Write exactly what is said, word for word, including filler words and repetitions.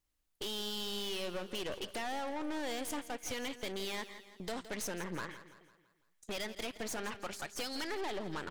y el vampiro, y cada una de esas facciones tenía dos personas más. Eran tres personas por facción, menos la de los humanos,